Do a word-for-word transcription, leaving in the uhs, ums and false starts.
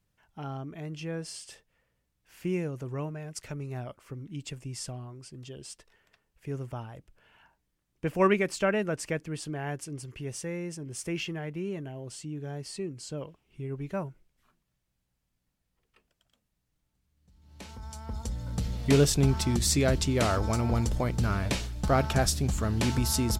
um, and just feel the romance coming out from each of these songs and just feel the vibe. Before we get started, let's get through some ads and some P S As and the station I D, and I will see you guys soon. So here we go. You're listening to C I T R one oh one point nine, broadcasting from U B C's